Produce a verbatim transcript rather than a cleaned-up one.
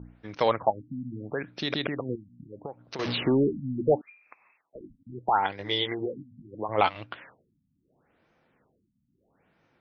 โซนของทีมก็ที่ที่ที่ต้องมีพวกตัวชื้อมีพวกต่างเนี่ยมีมีเยอะวางหลัง